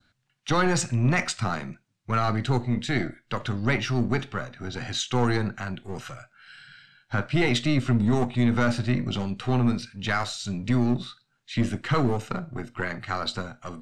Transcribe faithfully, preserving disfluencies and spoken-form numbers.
Join us next time when I'll be talking to Doctor Rachel Whitbread, who is a historian and author. Her PhD from York University was on tournaments, jousts and duels. She's the co-author with Graham Callister of